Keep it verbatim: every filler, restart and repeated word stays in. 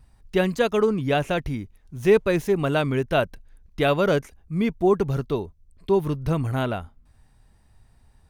त्यांच्याकडून यासाठी जे पैसे मला मिळतात, त्यावरच मी पोट भरतो, तो वृद्ध म्हणाला.